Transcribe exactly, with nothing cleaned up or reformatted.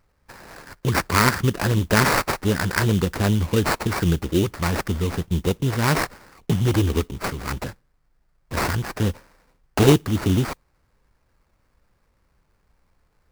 und sprach mit einem Gast, der an einem der kleinen Holztische mit rot-weiß gewürfelten Decken saß und mir den Rücken zuwandte. Das sanfte, gelbliche Licht